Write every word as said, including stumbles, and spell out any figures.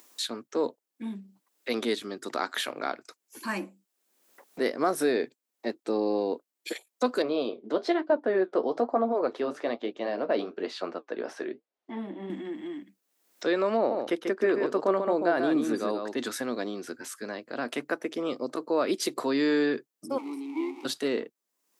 ションとエンゲージメントとアクションがあると。はい。で、まず、えっと、特にどちらかというと男の方が気をつけなきゃいけないのがインプレッションだったりはする。うんうんうんうん。というのも結局男の方が人数が多くて女性の方が人数が少ないから結果的に男は一固有の人間として